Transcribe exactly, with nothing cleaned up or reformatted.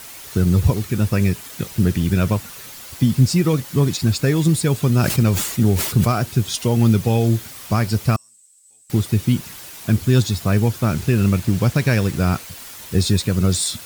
in the world kind of thing, maybe even ever. But you can see Rogic kind of styles himself on that kind of, you know, combative, strong on the ball, bags of talent, close to feet, and players just thrive off that. And playing in the midfield with a guy like that is just giving us